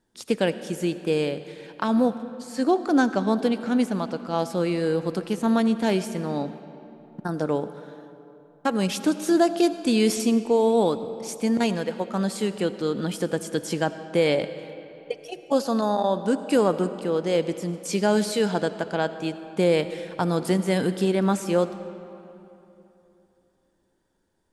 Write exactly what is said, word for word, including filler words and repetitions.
来てから気づいて、あ、もうすごくなんか本当に神様とかそういう仏様に対しての、なんだろう、多分一つだけっていう信仰をしてないので、他の宗教との人たちと違って、で結構その仏教は仏教で別に違う宗派だったからって言って、あの全然受け入れますよ